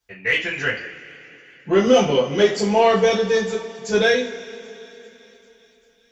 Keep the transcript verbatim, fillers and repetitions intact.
and Nathan Drake. Remember, make tomorrow better than t- today.